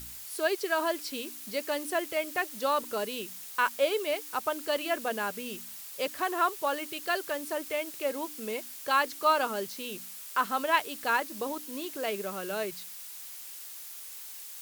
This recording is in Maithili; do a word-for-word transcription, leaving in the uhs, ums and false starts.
सोचि रहल छी जे कंसलटेंटक जॉब करी आ एहिमे अपन करियर बनाबी। एखन हम पॉलिटिकल कंसलटेंट के रूपमे काज कऽ रहल छी आ हमरा ई काज बहुत नीक लागि रहल अछि।